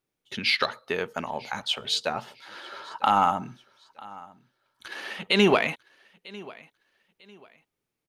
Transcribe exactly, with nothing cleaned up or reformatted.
constructive and all that sort of stuff. Um, um, anyway, anyway, anyway.